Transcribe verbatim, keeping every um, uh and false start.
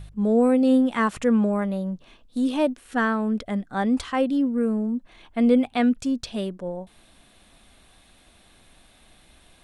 Morning after morning, he had found an untidy room and an empty table.